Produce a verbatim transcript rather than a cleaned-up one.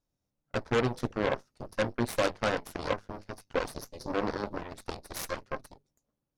According to Groff, contemporary psychiatry often categorizes these non-ordinary states as psychotic.